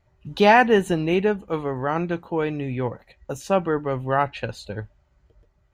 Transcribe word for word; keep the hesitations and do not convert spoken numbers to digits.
Gadd is a native of Irondequoit, New York, a suburb of Rochester.